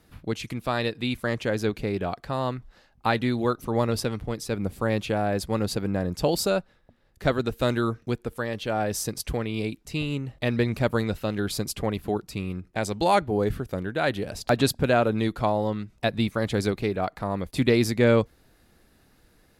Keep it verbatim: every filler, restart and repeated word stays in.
which you can find at the franchise o k dot com. I do work for one oh seven point seven The Franchise, one oh seven point nine in Tulsa. Covered the Thunder with the franchise since twenty eighteen and been covering the Thunder since twenty fourteen as a blog boy for Thunder Digest. I just put out a new column at the franchise o k dot com two days ago.